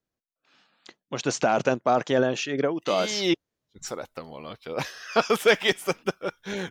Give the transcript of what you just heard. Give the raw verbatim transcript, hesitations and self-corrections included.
Most a Start and Park jelenségre utalsz? Csak szerettem volna, hogyha az egészet